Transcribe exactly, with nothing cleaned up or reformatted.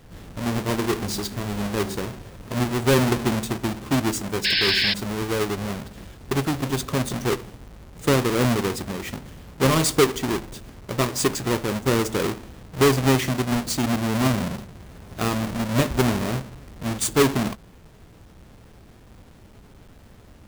and we have other witnesses coming in later, and we will then look into the previous investigations and the role in that. But if we could just concentrate further on the resignation. When I spoke to you at about six o'clock on Thursday, resignation did not seem in your mind. Um, you met the mayor, you'd spoken